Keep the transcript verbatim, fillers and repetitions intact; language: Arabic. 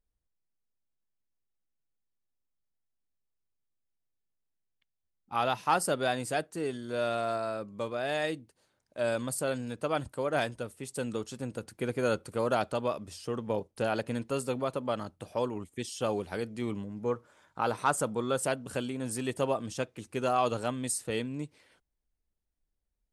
على حسب يعني ساعات ال- آه، ببقى قاعد. آه، مثلا طبعا الكوارع، انت مفيش سندوتشات، انت كده كده تكوارع طبق بالشوربه وبتاع، لكن انت قصدك بقى طبعا على الطحال والفشه والحاجات دي والممبار. على حسب والله، ساعات بخليه ينزل لي طبق مشكل كده اقعد اغمس، فاهمني.